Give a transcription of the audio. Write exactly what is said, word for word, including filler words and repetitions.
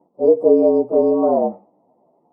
Это я не понимаю.